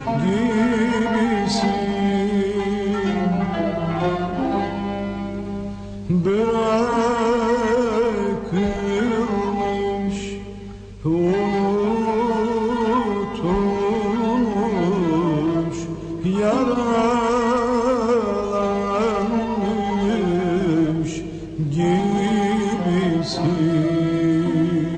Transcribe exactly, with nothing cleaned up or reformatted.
gibisin. Bırakılmış, unutulmuş, yaralanmış gibisin.